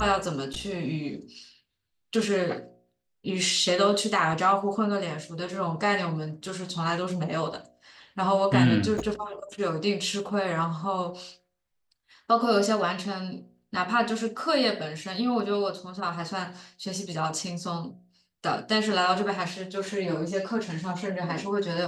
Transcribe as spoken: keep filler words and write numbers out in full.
要怎么去与就是与谁都去打个招呼混个脸熟的这种概念，我们就是从来都是没有的。然后我感觉就是这方面都是有一定吃亏，然后包括有一些完成，哪怕就是课业本身，因为我觉得我从小还算学习比较轻松的，但是来到这边还是就是有一些课程上，甚至还是会觉得